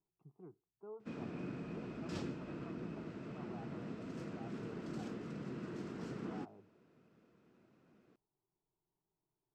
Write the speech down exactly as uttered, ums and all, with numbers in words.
consider those